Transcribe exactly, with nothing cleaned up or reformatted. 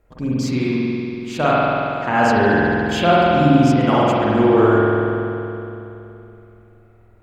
To Chuck Hazard. Chuck, he's an entrepreneur